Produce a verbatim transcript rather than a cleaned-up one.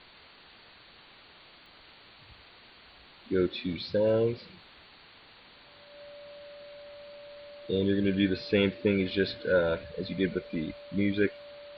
Go to sounds, and you're going to do the same thing as just uh, as you did with the music.